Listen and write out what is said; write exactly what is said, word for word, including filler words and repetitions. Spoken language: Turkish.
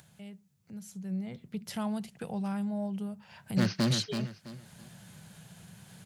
e, nasıl denir? Bir travmatik bir olay mı oldu? Hani bir şey